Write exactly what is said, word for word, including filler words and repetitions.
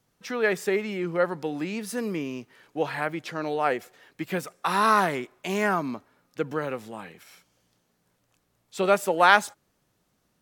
Truly I say to you, whoever believes in me will have eternal life, because I am the bread of life. So that's the last